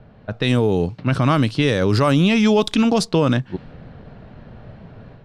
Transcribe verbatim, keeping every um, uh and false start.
Tem o... Como é que é o nome aqui? É o joinha e o outro que não gostou, né?